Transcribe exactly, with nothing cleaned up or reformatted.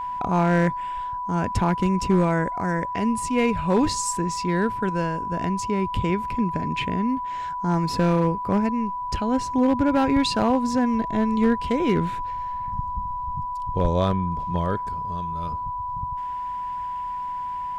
are uh, talking to our, our N C A hosts this year for the, the N C A Cave Convention. Um, so go ahead and tell us a little bit about yourselves and, and your cave. Well, I'm Mark. I'm the